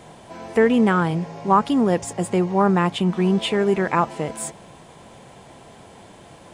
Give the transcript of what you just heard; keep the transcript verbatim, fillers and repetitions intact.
thirty-nine. Locking lips as they wore matching green cheerleader outfits.